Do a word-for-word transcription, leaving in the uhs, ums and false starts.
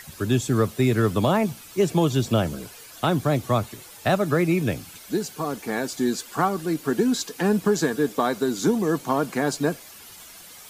Producer of Theater of the Mind is Moses Neimer. I'm Frank Proctor. Have a great evening. This podcast is proudly produced and presented by the Zoomer Podcast Network.